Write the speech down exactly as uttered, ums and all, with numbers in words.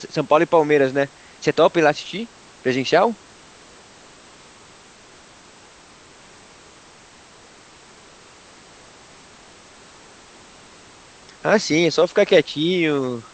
São Paulo e Palmeiras, né? Você topa ir lá assistir? Presencial? Ah, sim, é só ficar quietinho.